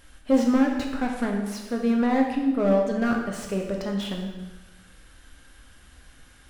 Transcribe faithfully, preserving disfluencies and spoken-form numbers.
His marked preference for the American girl did not escape attention.